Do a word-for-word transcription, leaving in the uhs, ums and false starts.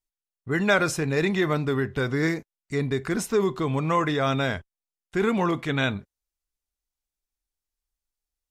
விண்ணரசு நெருங்கி வந்துவிட்டது என்று கிறிஸ்துவுக்கு முன்னோடியான திருமுழுக்கினன்